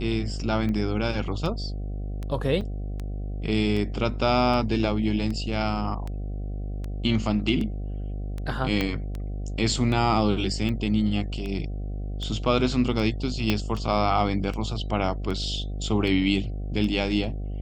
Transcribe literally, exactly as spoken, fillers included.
es La vendedora de rosas. Ok. Eh, trata de la violencia infantil. Ajá. Eh, es una adolescente niña que sus padres son drogadictos y es forzada a vender rosas para pues sobrevivir del día a día.